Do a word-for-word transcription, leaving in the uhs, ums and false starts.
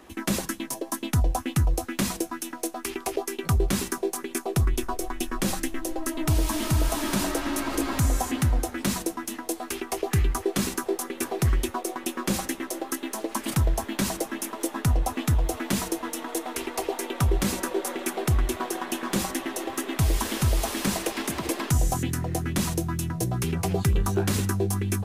Selesai.